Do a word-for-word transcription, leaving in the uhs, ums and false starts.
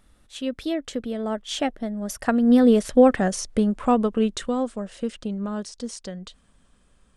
She appeared to be a large ship and was coming nearly athwart us, being probably twelve or fifteen miles distant.